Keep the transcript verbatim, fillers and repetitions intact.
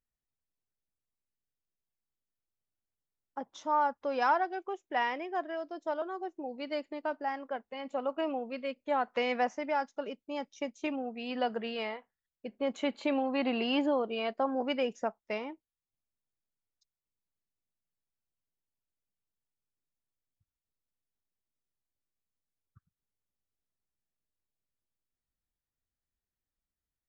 अच्छा तो यार अगर कुछ प्लान ही कर रहे हो तो चलो ना, कुछ मूवी देखने का प्लान करते हैं। चलो कोई मूवी देख के आते हैं। वैसे भी आजकल इतनी अच्छी अच्छी मूवी लग रही है, इतनी अच्छी अच्छी मूवी रिलीज हो रही है, तो मूवी देख सकते हैं।